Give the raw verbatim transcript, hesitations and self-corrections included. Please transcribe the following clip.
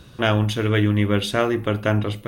un servei universal i per tant respectar